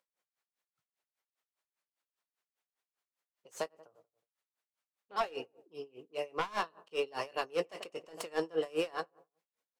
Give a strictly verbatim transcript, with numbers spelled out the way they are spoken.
Exacto. No, y, y- y además que las herramientas que te están llegando en la I A